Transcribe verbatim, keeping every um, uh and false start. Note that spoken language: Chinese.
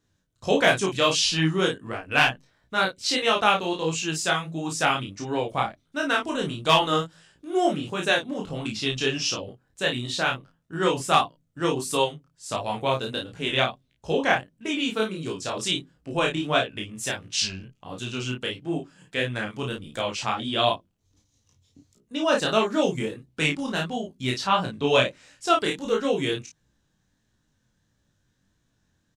口感就比较湿润软烂。那馅料大多都是香菇、虾米、猪肉块。那南部的米糕呢，糯米会在木桶里先蒸熟，再淋上肉臊、肉松、小黄瓜等等的配料，口感粒粒分明有嚼劲，不会另外淋酱汁。好，这就是北部跟南部的米糕差异哦。另外讲到肉圆，北部南部也差很多诶，像北部的肉圆